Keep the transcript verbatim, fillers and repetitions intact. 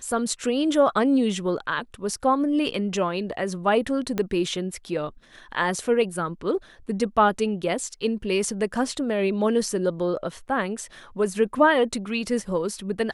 some strange or unusual act was commonly enjoined as vital to the patient's cure, as for example, the departing guest, in place of the customary monosyllable of thanks, was required to greet his host with an